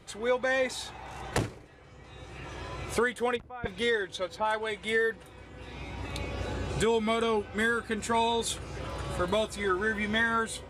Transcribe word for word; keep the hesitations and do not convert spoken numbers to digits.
Wheelbase, three twenty-five geared, so it's highway geared. Dual moto mirror controls for both of your rear view mirrors.